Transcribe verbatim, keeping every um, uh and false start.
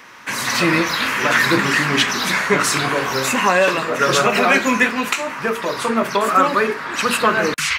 شتيني الله يحفظك ما كاين مشكل. ميرسي بوكو اخويا. صحة يلاه. مرحبا بكم. ندير لكم الفطور؟ دير فطور. صوبنا فطور البيض. شنو تفطر؟